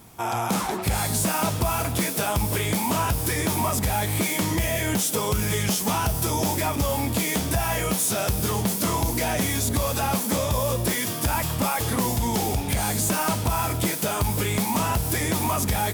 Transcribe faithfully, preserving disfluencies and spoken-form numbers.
А как в зоопарке там приматы в мозгах имеют, что лишь вату говном кидаются друг в друга из года в год и так по кругу. Как в зоопарке там приматы в мозгах